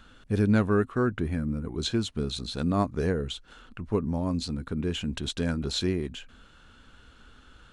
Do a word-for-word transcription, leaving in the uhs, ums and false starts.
It had never occurred to him that it was his business, and not theirs, to put Mons in a condition to stand a siege.